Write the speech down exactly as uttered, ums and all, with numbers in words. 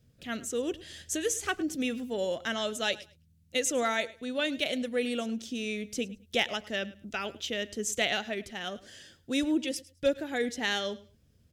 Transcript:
cancelled. So this has happened to me before, and I was like, it's all right, we won't get in the really long queue to get like a voucher to stay at a hotel. We will just book a hotel